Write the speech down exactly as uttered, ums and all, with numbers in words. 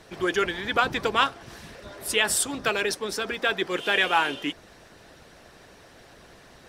Due giorni di dibattito, ma si è assunta la responsabilità di portare avanti